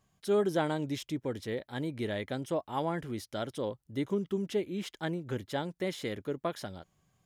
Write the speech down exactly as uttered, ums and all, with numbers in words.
चड जाणांक दिश्टी पडचें आनी गिरायकांचो आवांठ विस्तारचो देखून तुमचे इश्ट आनी घरच्यांक तें शेअर करपाक सांगात.